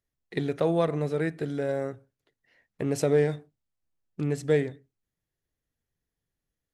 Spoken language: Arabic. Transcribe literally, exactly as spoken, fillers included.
اللي طور نظرية ال- النسبية النسبية.